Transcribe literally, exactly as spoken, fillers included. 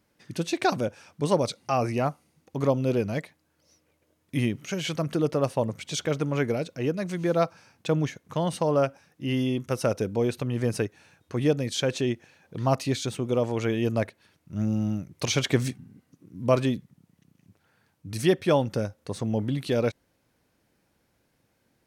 I to ciekawe, bo zobacz, Azja, ogromny rynek i przecież tam tyle telefonów, przecież każdy może grać, a jednak wybiera czemuś konsole i pecety, bo jest to mniej więcej po jednej trzeciej. Matt jeszcze sugerował, że jednak mm, troszeczkę wi- bardziej dwie piąte to są mobilki, a reszta